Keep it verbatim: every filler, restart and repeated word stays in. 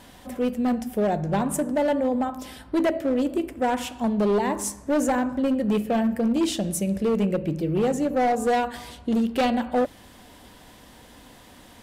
treatment for advanced melanoma with a pruritic rash on the legs resembling different conditions including pityriasis rosea, lichen or